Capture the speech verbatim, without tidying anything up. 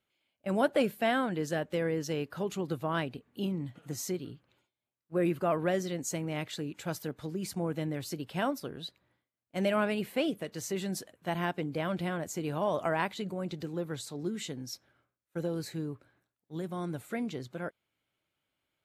And what they found is that there is a cultural divide in the city where you've got residents saying they actually trust their police more than their city councilors, and they don't have any faith that decisions that happen downtown at City Hall are actually going to deliver solutions for those who live on the fringes but are